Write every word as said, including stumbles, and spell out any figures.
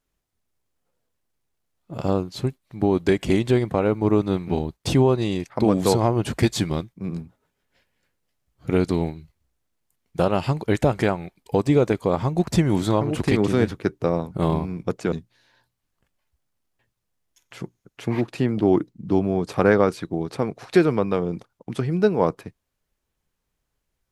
아, 솔, 뭐, 내 개인적인 바람으로는 음, 뭐, 티원이 한 또 번 더. 우승하면 좋겠지만, 음, 그래도 나는 한국, 일단 그냥 어디가 됐거나 한국 팀이 우승하면 한국 팀이 좋겠긴 우승해 해. 좋겠다. 어, 음, 맞지, 맞지. 주, 중국 팀도 너무 잘해가지고 참 국제전 만나면 엄청 힘든 것 같아.